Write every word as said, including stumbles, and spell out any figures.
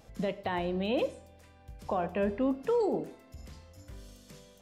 The time is quarter to two.